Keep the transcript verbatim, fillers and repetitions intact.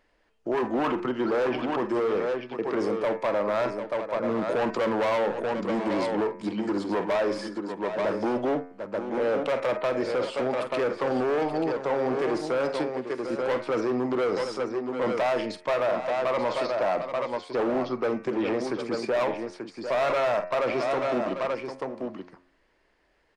o orgulho, o privilégio de poder representar o Paraná no encontro anual de líderes, de líderes globais da Google, é, para tratar desse assunto que é tão novo, tão interessante e pode trazer inúmeras vantagens para, para o nosso Estado, que é o uso da inteligência artificial para, para a gestão pública.